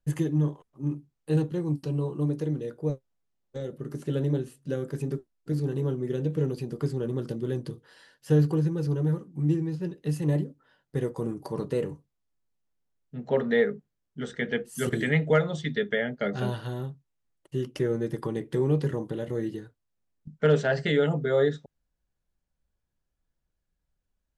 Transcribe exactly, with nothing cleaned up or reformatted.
Es que no, mm, esa pregunta no, no me termina de cuadrar, porque es que el animal, la vaca siento que es un animal muy grande, pero no siento que es un animal tan violento. ¿Sabes cuál se me hace una mejor? Un mismo escen- escenario, pero con un cordero. Un cordero. Los que te, los que Sí, tienen cuernos y te pegan cabezazo. ajá. Sí, que donde te conecte uno te rompe la rodilla. Pero sabes que yo los veo es